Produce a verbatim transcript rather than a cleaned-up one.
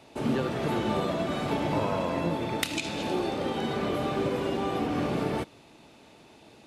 인자가 직접 오는 거야.